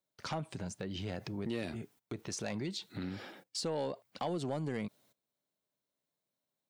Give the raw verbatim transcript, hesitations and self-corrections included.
confidence that he had with yeah. with this language. Mm. So I was wondering,